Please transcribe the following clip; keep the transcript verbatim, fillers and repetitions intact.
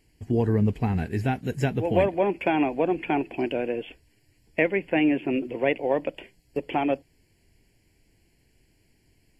water on the planet. Is that is that the well, point? What, what I'm trying to what I'm trying to point out is everything is in the right orbit. The planet